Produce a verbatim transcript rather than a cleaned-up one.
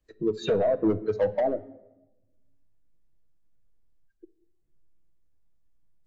profissional, como o pessoal fala.